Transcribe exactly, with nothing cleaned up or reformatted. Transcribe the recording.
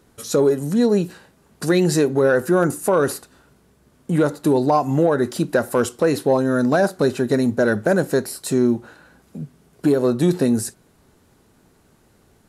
So it really brings it where if you're in first, you have to do a lot more to keep that first place. While you're in last place, you're getting better benefits to be able to do things.